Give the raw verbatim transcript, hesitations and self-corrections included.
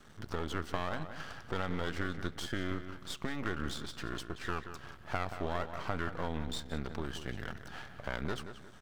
If those are fine, then I measured the two screen grid resistors, which are half watt, one hundred ohms in the Blues Junior. And this